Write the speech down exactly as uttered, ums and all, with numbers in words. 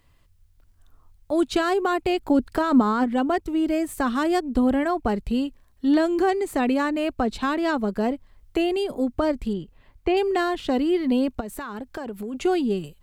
ઊંચાઈ માટે કૂદકામાં, રમતવીરે સહાયક ધોરણો પરથી લંઘન સળિયાને પછાડ્યા વગર તેની ઉપરથી તેમના શરીરને પસાર કરવું જોઈએ.